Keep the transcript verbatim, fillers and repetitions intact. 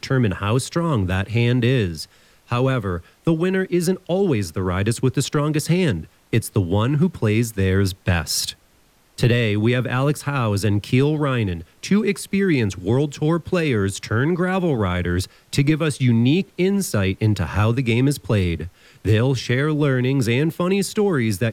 determine how strong that hand is. However, the winner isn't always the riders with the strongest hand. It's the one who plays theirs best. Today, we have Alex Howes and Kiel Reinen, two experienced World Tour players turned gravel riders, to give us unique insight into how the game is played. They'll share learnings and funny stories that